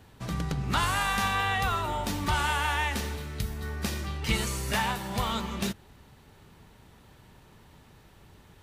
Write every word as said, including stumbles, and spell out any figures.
My, oh my, kiss that one.